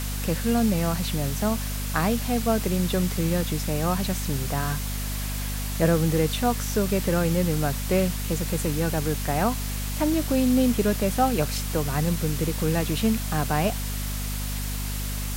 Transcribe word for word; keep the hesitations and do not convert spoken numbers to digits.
이렇게 흘렀네요 하시면서 I have a dream 좀 들려주세요 하셨습니다. 여러분들의 추억 속에 들어있는 음악들 계속해서 이어가 볼까요? 삼육구이 님 비롯해서 역시 또 많은 분들이 골라주신 아바의